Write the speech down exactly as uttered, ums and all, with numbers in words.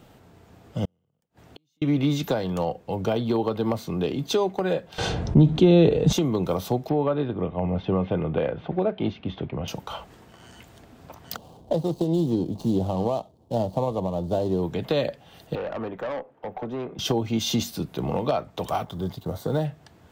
イーシービー 理事会の概要が出ますんで、一応これ日経新聞から速報が出てくるかもしれませんので、そこだけ意識しておきましょうか。そしてにじゅういちじはんはさまざまな材料を受けてアメリカの個人消費支出というものがドカーッと出てきますよね。